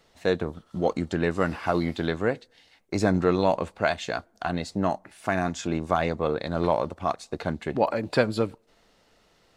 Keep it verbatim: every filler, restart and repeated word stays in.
method of what you deliver and how you deliver it is under a lot of pressure, and it's not financially viable in a lot of the parts of the country. What, in terms of